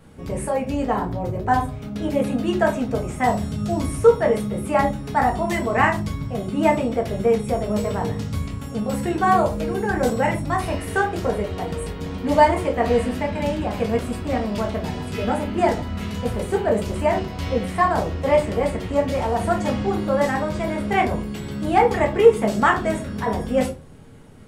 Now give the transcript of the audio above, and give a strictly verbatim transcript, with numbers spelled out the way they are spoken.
Soy Vida Amor de Paz y les invito a sintonizar un súper especial para conmemorar el Día de Independencia de Guatemala. Hemos filmado en uno de los lugares más exóticos del país, lugares que tal vez usted creía que no existían en Guatemala, así que no se pierda este súper especial el sábado trece de septiembre a las ocho en punto de la noche en estreno y el reprise el martes a las diez